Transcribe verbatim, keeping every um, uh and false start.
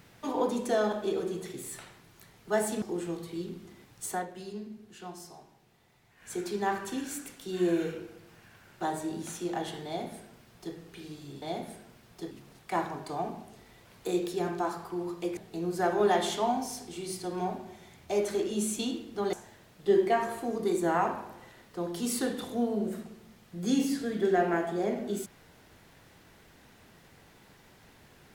Auditeurs et auditrices, voici aujourd'hui Sabine Janson. C'est une artiste qui est basée ici à Genève depuis, depuis quarante ans et qui a un parcours. Et nous avons la chance justement d'être ici dans le Carrefour des Arts, donc qui se trouve dix rue de la Madeleine, ici.